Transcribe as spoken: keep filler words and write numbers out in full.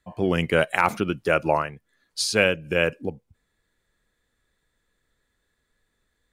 Pelinka after the deadline said that